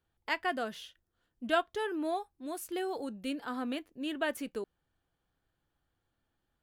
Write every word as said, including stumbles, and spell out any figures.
একাদশ। ডক্টর মো মোসলেহ উদ্দিন আহমেদ নির্বাচিত